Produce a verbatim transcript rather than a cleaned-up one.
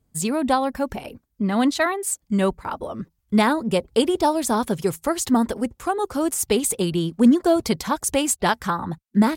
Zero dollar copay. No insurance? No problem. Now get eighty dollars off of your first month with promo code space eighty when you go to Talkspace dot com. Match